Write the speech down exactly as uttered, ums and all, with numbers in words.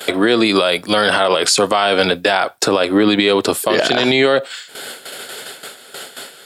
like, really like learn how to like survive and adapt to like really be able to function yeah. in New York.